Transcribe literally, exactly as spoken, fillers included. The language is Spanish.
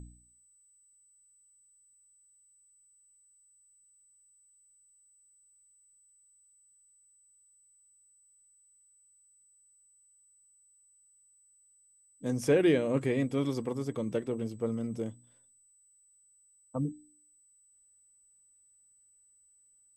¿En serio? Ok, entonces los soportes de contacto principalmente. A mí-